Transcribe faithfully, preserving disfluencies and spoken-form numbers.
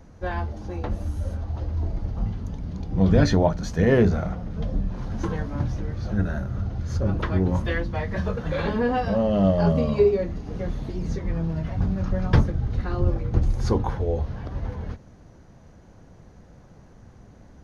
That, please. Well, they actually walked the stairs out. Stairmasters. Look at that. So I'll cool. Back the stairs back up. Oh. I think you, your, your face are going to be like, I'm going to burn off some calories. So cool.